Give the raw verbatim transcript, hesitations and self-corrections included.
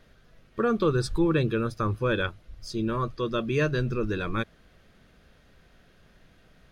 Pronto descubren que no están fuera, sino todavía dentro de la máquina.